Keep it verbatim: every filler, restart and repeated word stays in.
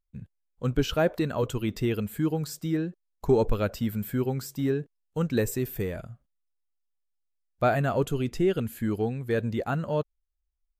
und beschreibt den autoritären Führungsstil, kooperativen Führungsstil und laissez-faire. Bei einer autoritären Führung werden die Anordnungen